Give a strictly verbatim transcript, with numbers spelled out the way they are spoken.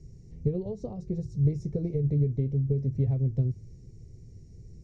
It will also ask you just basically enter your date of birth if you haven't done